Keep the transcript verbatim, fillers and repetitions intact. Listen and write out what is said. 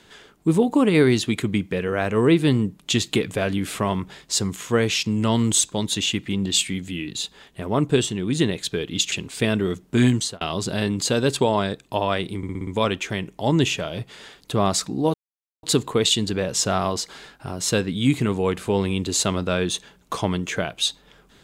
We've all got areas we could be better at, or even just get value from some fresh, non-sponsorship industry views. Now, one person who is an expert is Trent, founder of Boom Sales, and so that's why I invited Trent on the show to ask lots of questions about sales uh, so that you can avoid falling into some of those common traps.